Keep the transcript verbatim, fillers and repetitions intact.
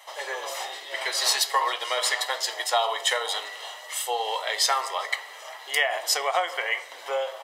It is. Because this is probably the most expensive guitar we've chosen for a Sounds Like. Yeah, so we're hoping that